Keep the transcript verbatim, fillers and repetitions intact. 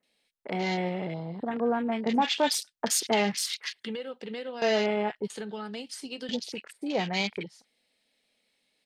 Eh, Estrangulamento. uma atuaç ass é, asfix primeiro primeiro, eh, estrangulamento seguido de asfixia, né, que eles